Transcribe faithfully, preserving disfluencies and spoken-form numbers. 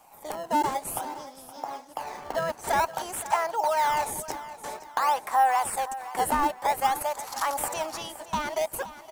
through the sea, north, south, east, and west. I caress it, cause I possess it. I'm stingy, and it's